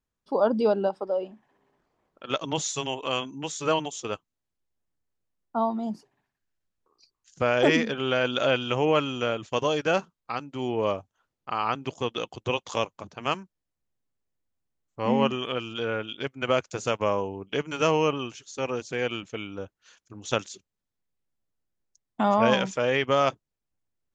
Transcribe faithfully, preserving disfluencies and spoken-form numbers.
فوق ارضي ولا فضائي؟ لا، نص نص نص ده ونص ده. اه ماشي. فايه ال- ال- اللي هو ال- الفضائي ده عنده آه، عنده قد- قدرات خارقة، تمام. فهو امم. ال ال الابن بقى اكتسبها، والابن ده هو الشخصية الرئيسية ال- في ال- في المسلسل. فايه اه. فايه بقى